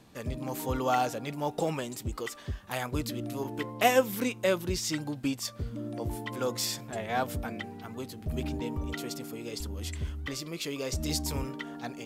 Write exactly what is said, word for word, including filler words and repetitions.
I need more followers, I need more comments, because I am going to be dropping every every single bit of vlogs I have, and I'm going to be making them interesting for you guys to watch. Please make sure you guys stay tuned and